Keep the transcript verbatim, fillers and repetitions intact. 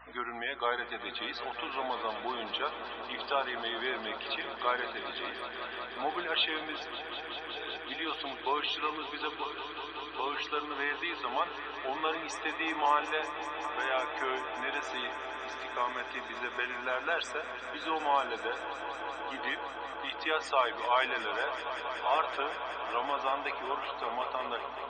görünmeye gayret edeceğiz. otuz Ramazan boyunca iftar yemeği vermek için gayret edeceğiz. Mobil arşivimiz, biliyorsunuz bağışçılarımız bize bağışlarını verdiği zaman onların istediği mahalle veya köy neresi istikameti bize belirlerlerse biz o mahallede gidip ihtiyaç sahibi ailelere artı Ramazan'daki oruç tutan vatandaş